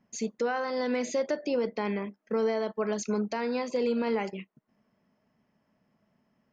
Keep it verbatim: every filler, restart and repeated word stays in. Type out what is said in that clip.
Situada en la meseta tibetana, rodeada por las montañas del Himalaya.